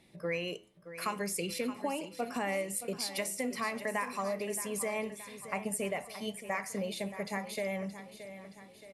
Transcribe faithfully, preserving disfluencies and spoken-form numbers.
great conversation point because it's just in time for that holiday season. I can say that peak vaccination protection